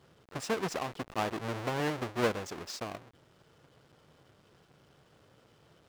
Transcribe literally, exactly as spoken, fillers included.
Cosette was occupied in admiring the wood as it was sawn.